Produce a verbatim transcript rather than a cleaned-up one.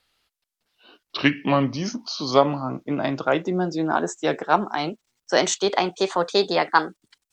Trägt man diesen Zusammenhang in ein dreidimensionales Diagramm ein, so entsteht ein P V T-Diagramm.